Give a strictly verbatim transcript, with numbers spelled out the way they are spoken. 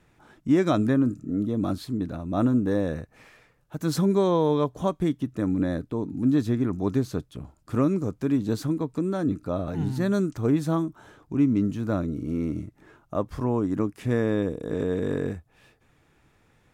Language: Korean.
이해가 안 되는 게 많습니다. 많은데 하여튼 선거가 코앞에 있기 때문에 또 문제 제기를 못했었죠. 그런 것들이 이제 선거 끝나니까 음. 이제는 더 이상 우리 민주당이 앞으로 이렇게